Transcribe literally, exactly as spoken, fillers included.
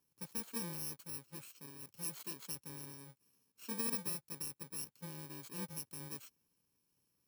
Professor Military History at Cal State Sacramento, she wrote a book about the Black community's impact on this